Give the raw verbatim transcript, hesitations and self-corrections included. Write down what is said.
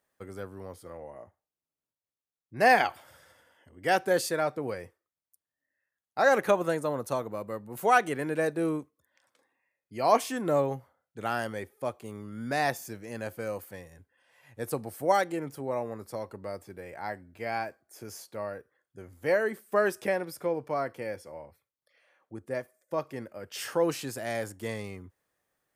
Because every once in a while. Now, we got that shit out the way. I got a couple things I want to talk about, but before I get into that, dude, y'all should know that I am a fucking massive N F L fan. And so before I get into what I want to talk about today, I got to start the very first Cannabis Cola podcast off with that fucking atrocious ass game